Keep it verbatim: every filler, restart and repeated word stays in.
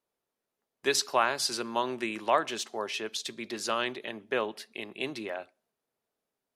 This class is among the largest warships to be designed and built in India.